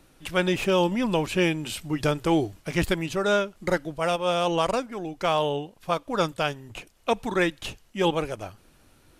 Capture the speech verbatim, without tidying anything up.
Va néixer el mil nou-cents vuitanta-u. Aquesta emissora recuperava la ràdio local fa quaranta anys a Porreig i al Berguedà.